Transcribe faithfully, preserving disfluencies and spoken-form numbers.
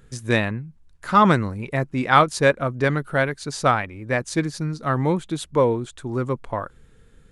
Then, commonly at the outset of democratic society that citizens are most disposed to live apart.